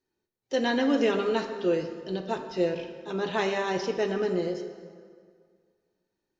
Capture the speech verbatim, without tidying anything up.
Dyna newyddion ofnadwy, yn y papur, am y rhai a aeth i ben y mynydd.